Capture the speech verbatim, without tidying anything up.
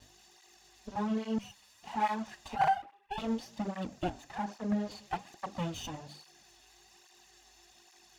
Knowledge Healthcare aims to meet its customers' expectations.